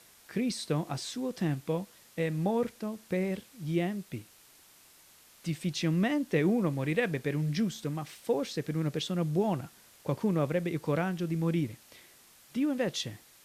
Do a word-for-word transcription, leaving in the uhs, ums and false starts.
Cristo a suo tempo è morto per gli empi. Difficilmente uno morirebbe per un giusto, ma forse per una persona buona. Qualcuno avrebbe il coraggio di morire. Dio invece